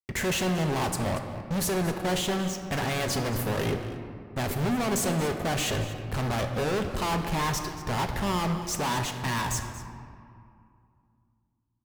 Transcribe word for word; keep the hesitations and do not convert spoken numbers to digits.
nutrition, and lots more. You send in the questions, and I answer them for you. Now, if you want to send me a question, come by oldpodcast dot com slash ask.